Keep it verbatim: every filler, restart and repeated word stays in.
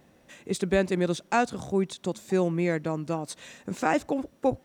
is de band inmiddels uitgegroeid tot veel meer dan dat. Een vijf